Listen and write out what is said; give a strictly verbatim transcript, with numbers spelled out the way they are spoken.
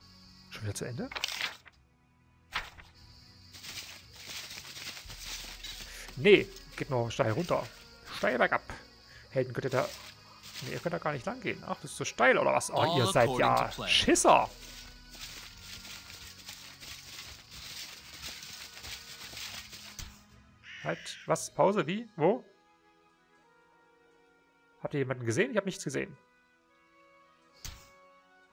Schon wieder zu Ende? Nee, geht noch steil runter. Steil bergab. Helden, könnt ihr da... Nee, ihr könnt da gar nicht lang gehen. Ach, das ist so steil, oder was? Oh, ihr seid ja Schisser. Halt, was? Pause? Wie? Wo? Habt ihr jemanden gesehen? Ich habe nichts gesehen.